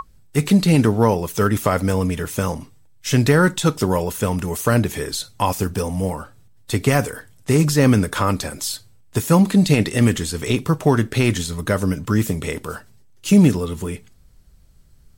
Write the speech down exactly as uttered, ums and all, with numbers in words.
It contained a roll of thirty-five millimeter film. Shandera took the roll of film to a friend of his, author Bill Moore. Together, they examined the contents. The film contained images of eight purported pages of a government briefing paper. Cumulatively,